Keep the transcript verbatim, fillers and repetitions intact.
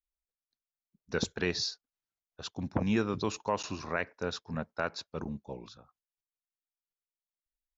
Després, es componia de dos cossos rectes connectats per un colze.